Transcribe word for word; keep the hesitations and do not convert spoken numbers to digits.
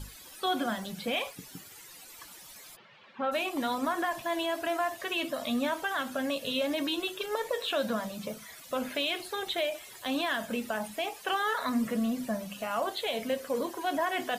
શોધવાની છે। હવે નવમા દાખલાની આપણે વાત કરીએ તો અહીંયા પણ આપણને એ અને બીની કિંમત જ શોધવાની છે, પણ ફેર શું છે, અહીંયા આપણી પાસે ત્રણ અંકની સંખ્યાઓ છે એટલે થોડુંક વધારે